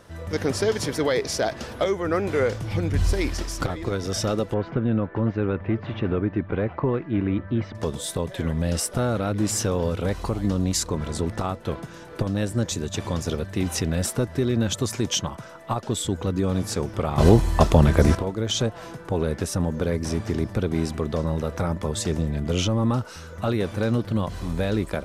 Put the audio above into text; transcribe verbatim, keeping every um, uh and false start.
Kako je za sada postavljeno, konzervativci će dobiti preko ili ispod stotinu mesta. Radi se o rekordno niskom rezultatu. To ne znači da će konzervativci nestati ili nešto slično. Ako su kladionice u pravu, a ponekad i pogreše, pogledajte samo Brexit ili prvi izbor Donalda Trumpa u Sjedinjenim državama, ali je trenutno velika